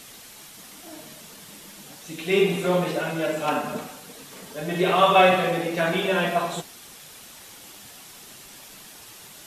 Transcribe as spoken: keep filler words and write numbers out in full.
Sie kleben förmlich an mir dran. Wenn mir die Arbeit, wenn mir die Termine einfach zu